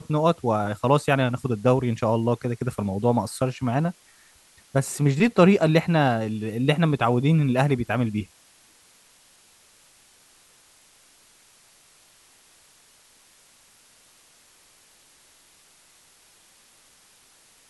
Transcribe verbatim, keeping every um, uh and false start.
نقط وخلاص، يعني هناخد الدوري ان شاء الله كده كده، فالموضوع ما اثرش معانا. بس مش دي الطريقه اللي احنا اللي احنا متعودين ان الاهلي بيتعامل بيها.